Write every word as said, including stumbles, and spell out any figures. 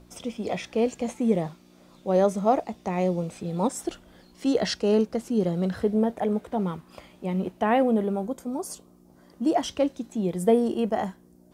مصر في أشكال كثيرة، ويظهر التعاون في مصر في أشكال كثيرة من خدمة المجتمع. يعني التعاون اللي موجود في مصر ليه أشكال كتير. زي إيه بقى؟